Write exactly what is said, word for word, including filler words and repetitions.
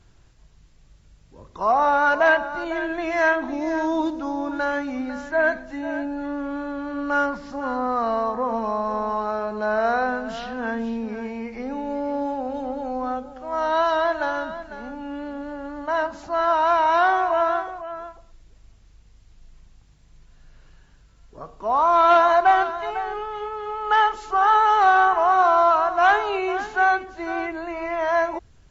وقالت اليهود ليست النصارى على شيء وقالت النصارى وقالت النصارى ليست اليهود